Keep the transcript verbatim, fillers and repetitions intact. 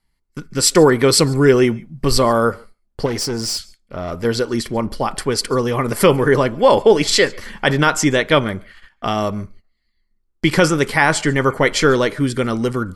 the story goes some really bizarre places. Uh, there's at least one plot twist early on in the film where you're like, whoa, holy shit, I did not see that coming. Um, because of the cast, you're never quite sure like who's going to live or